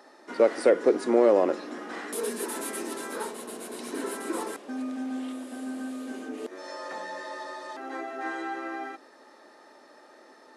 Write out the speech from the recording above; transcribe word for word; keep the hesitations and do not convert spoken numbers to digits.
So I can start putting some oil on it.